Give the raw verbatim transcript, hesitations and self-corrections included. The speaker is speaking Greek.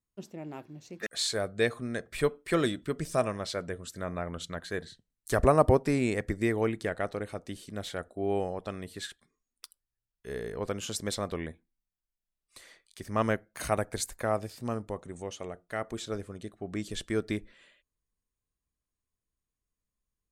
στην ανάγνωση. Σε αντέχουν, πιο, πιο, πιο πιθανό να σε αντέχουν στην ανάγνωση, να ξέρεις. Και απλά να πω ότι επειδή εγώ ηλικιακά τώρα είχα τύχει να σε ακούω όταν, είχες, ε, όταν ήσουν στη Μέση Ανατολή. Και θυμάμαι χαρακτηριστικά, δεν θυμάμαι που ακριβώς, αλλά κάπου σε ραδιοφωνική εκπομπή είχες πει ότι